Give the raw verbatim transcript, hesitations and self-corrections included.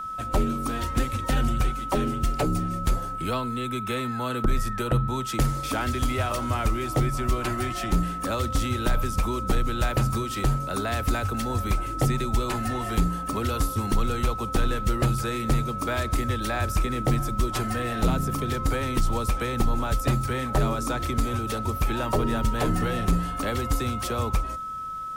Young nigga game money, bitch, do the Gucci. Chandelier on my wrist, bitch, Roddy Richie. L G, life is good, baby, life is Gucci. A life like a movie, see the way we moving. Mulla soon, mulla yoko, tell it be rose. Nigga back in the lab, skinny bitch, a Gucci man. Lots of Philippines, was pain, mama take pain. Kawasaki Milu, then go feel am for their main brain. Everything choke.